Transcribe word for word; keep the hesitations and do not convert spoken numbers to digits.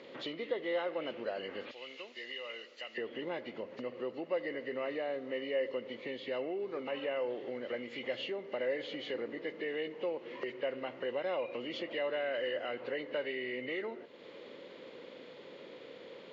Se indica que es agua naturales de fondo debido al cambio climático. Nos preocupa que no, que no haya medidas de contingencia aún, no haya una planificación para ver si se repite este evento, estar más preparados. Nos dice que ahora eh, al treinta de enero